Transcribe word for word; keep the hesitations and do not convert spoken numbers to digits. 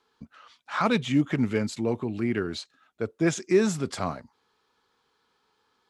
How did you convince local leaders that this is the time?